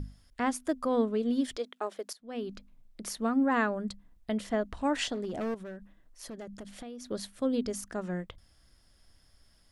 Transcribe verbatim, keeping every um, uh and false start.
As the gull relieved it of its weight, it swung round and fell partially over so that the face was fully discovered.